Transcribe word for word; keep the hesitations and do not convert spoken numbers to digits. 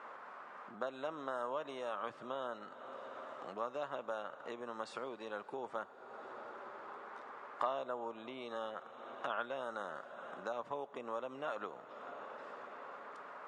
بل لما ولي عثمان وذهب ابن مسعود إلى الكوفة قال ولينا أعلانا ذا فوق ولم نألو.